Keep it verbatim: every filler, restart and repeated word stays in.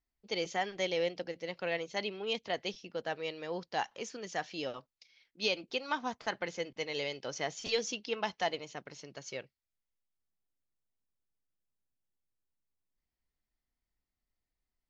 Interesante el evento que tenés que organizar y muy estratégico también, me gusta. Es un desafío. Bien, ¿quién más va a estar presente en el evento? O sea, sí o sí, ¿quién va a estar en esa presentación?